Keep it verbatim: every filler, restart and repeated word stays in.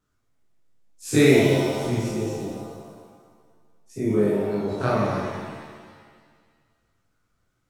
Sí, sí, sí, sí. Sí, me, me gustaba.